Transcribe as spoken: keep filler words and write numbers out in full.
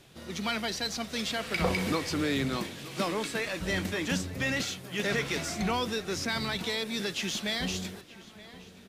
Would you mind if I said something, Chef, or no? Not to me, you know. No, don't say a damn thing. Just finish your if, tickets. You know the, the salmon I gave you that you smashed?